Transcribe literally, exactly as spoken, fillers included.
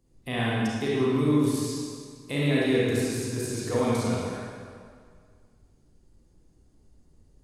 And it removes any idea that this is, this is going somewhere.